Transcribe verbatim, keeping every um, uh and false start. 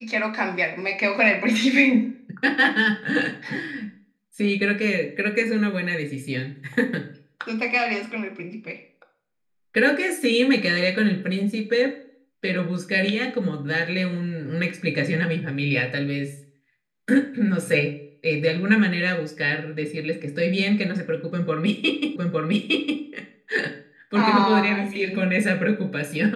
quiero cambiar, me quedo con el príncipe. Sí, creo que, creo que es una buena decisión. ¿Tú te quedarías con el príncipe? Creo que sí, me quedaría con el príncipe, pero buscaría como darle un- una explicación a mi familia, tal vez, no sé, eh, de alguna manera buscar decirles que estoy bien, que no se preocupen por mí, preocupen por mí, porque no podría vivir con Ay, esa preocupación.